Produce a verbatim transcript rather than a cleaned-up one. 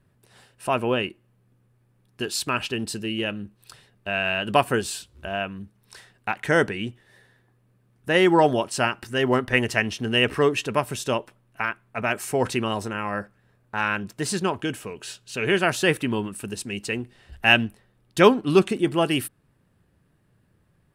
five oh eight that smashed into the um, uh, the buffers um, at Kirby, they were on WhatsApp, they weren't paying attention, and they approached a buffer stop at about forty miles an hour. And this is not good, folks. So here's our safety moment for this meeting. Um, don't look at your bloody...